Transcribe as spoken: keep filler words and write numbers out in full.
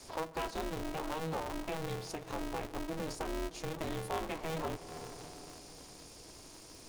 學家想研究喺狼嘅獵食行為同佢哋身處地方嘅氣候